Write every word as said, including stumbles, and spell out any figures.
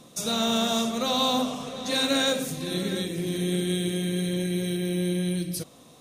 اسلام را گرفتی